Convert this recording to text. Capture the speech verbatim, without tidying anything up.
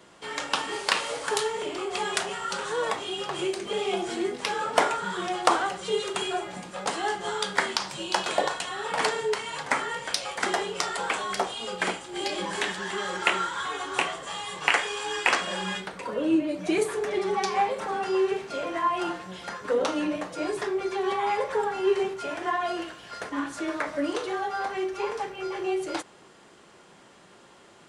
अपनी